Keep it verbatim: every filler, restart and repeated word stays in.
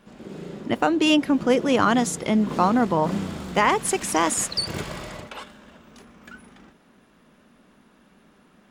And if I'm being completely honest and vulnerable, that's success.